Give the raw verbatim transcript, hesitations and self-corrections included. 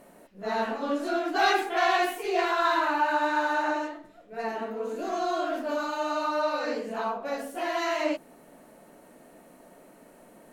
Vamos os dois passear, vamos os dois ao passeio.